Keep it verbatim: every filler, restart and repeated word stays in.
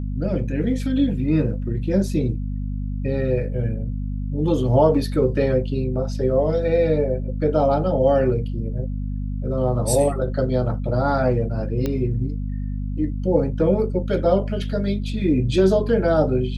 Não, intervenção divina, porque assim, é, é, um dos hobbies que eu tenho aqui em Maceió é, é pedalar na orla aqui, né? Pedalar na Sim. orla, caminhar na praia, na areia ali. E, pô, então eu pedalo praticamente dias alternados.